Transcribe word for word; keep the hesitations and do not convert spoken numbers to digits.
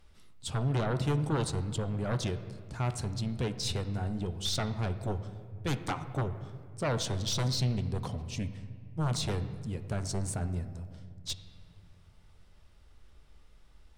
从聊天过程中了解她曾经被前男友伤害过、被打过，造成身心灵的恐惧。目前也单身三年了。